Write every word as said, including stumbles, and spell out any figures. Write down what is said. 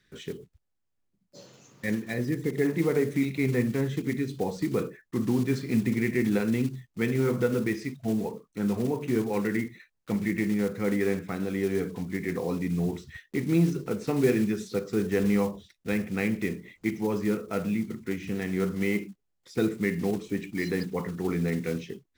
And as a faculty, what I feel in the internship, it is possible to do this integrated learning when you have done the basic homework. And the homework you have already completed in your third year and final year, you have completed all the notes. It means uh, somewhere in this success journey of rank nineteen, it was your early preparation and your make self-made notes which played an important role in the internship.